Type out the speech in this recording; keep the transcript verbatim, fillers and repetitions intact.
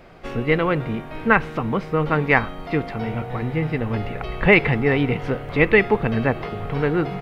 时间的问题，那什么时候上架就成了一个关键性的问题了。可以肯定的一点是，绝对不可能在普通的日子